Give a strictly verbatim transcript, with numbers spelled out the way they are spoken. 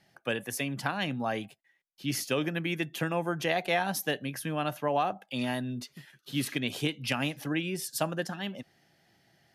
but at the same time, like, he's still going to be the turnover jackass that makes me want to throw up, and he's going to hit giant threes some of the time. And